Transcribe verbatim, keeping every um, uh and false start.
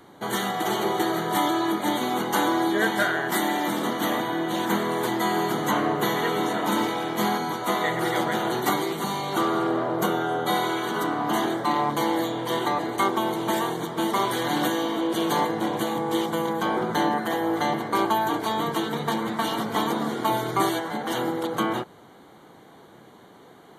Your turn. Okay, here we go, right now.